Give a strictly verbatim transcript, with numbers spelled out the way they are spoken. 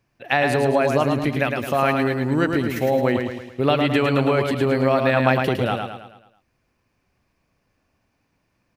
As always, love you picking up the phone. You're in ripping form. We, we love you doing the work you're doing right now, mate. Keep it up.